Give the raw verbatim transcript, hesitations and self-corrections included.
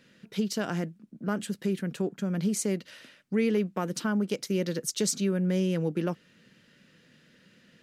Peter, I had lunch with Peter and talked to him, and he said, really, by the time we get to the edit, it's just you and me, and we'll be locked.